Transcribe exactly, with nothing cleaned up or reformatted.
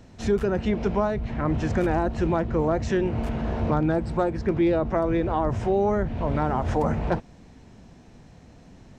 Still gonna keep the bike. I'm just gonna add to my collection. My next bike is gonna be uh, probably an R four. Oh, not R four.